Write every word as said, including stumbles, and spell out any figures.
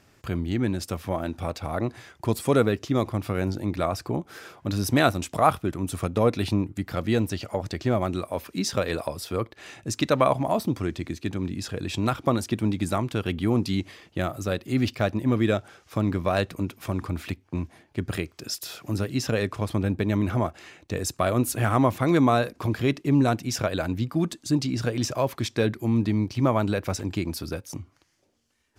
Premierminister vor ein paar Tagen, kurz vor der Weltklimakonferenz in Glasgow. Und es ist mehr als ein Sprachbild, um zu verdeutlichen, wie gravierend sich auch der Klimawandel auf Israel auswirkt. Es geht aber auch um Außenpolitik. Es geht um die israelischen Nachbarn. Es geht um die gesamte Region, die ja seit Ewigkeiten immer wieder von Gewalt und von Konflikten geprägt ist. Unser Israel-Korrespondent Benjamin Hammer, der ist bei uns. Herr Hammer, fangen wir mal konkret im Land Israel an. Wie gut sind die Israelis aufgestellt, um dem Klimawandel etwas entgegenzusetzen?